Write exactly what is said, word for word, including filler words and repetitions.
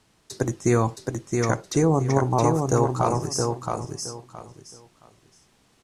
pri tio, ĉar tio nur malofte okazis.